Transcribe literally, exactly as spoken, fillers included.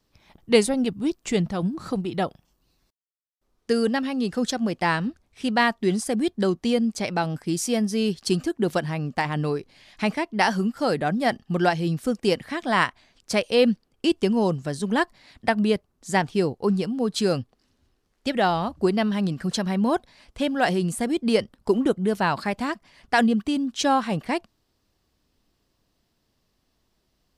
để doanh nghiệp buýt truyền thống không bị động. Từ năm hai nghìn không trăm mười tám, khi ba tuyến xe buýt đầu tiên chạy bằng khí xê en giê chính thức được vận hành tại Hà Nội, hành khách đã hứng khởi đón nhận một loại hình phương tiện khác lạ, chạy êm, ít tiếng ồn và rung lắc, đặc biệt giảm thiểu ô nhiễm môi trường. Tiếp đó, cuối năm hai nghìn không trăm hai mươi mốt, thêm loại hình xe buýt điện cũng được đưa vào khai thác, tạo niềm tin cho hành khách